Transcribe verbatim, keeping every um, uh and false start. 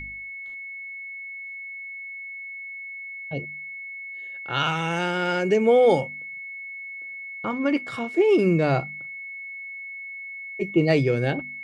はい。あー、でも、あんまりカフェインが入ってないような